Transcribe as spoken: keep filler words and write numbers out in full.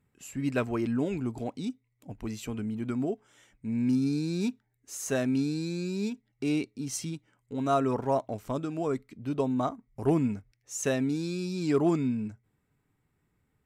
suivi de la voyelle longue, le grand I, en position de milieu de mot. Mi, sami. Et ici, on a le ra en fin de mot avec deux damma. Run, samirun.